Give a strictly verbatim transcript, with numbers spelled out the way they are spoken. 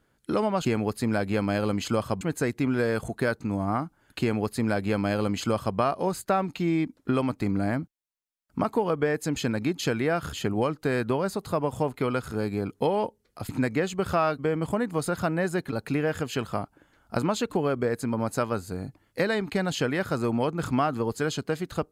לא ממש כי הם רוצים להגיע מהר למשלוח הבא, מצייתים לחוקי התנועה, כי הם רוצים להגיע מהר למשלוח הבא, או סתם כי לא מתאים להם. מה קורה בעצם שנגיד שליח של וולט דורס אותך ברחוב כהולך רגל, או נגש בך במכונית ועושה לך נזק לכלי רכב שלך? אז מה שקורה בעצם במצב הזה, אלא אם כן השליח הזה הוא מאוד נחמד ורוצה לשתף איתך